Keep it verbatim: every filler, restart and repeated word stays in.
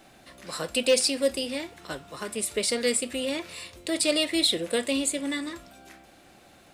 बहुत ही टेस्टी होती है और बहुत ही स्पेशल रेसिपी है। तो चलिए फिर शुरू करते हैं इसे बनाना।